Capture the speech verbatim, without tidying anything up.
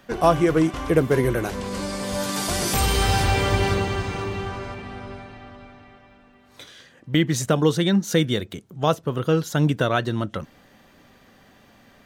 ஆகியவை இடம்பெறுகின்றன. பிபிசி தமிழோசையின் செய்தி அறிக்கை வாசிப்பவர்கள் சங்கீதா ராஜன் மற்றும்